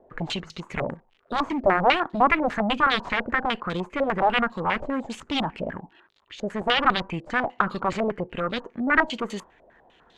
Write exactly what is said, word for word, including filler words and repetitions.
Chips Bistro. Osim toga, moderni sam vidjela čak da ga je koristila Dragana Kovačević u Spinakeru. Što se zagrada tiče, ako ga želite probati, morat ćete se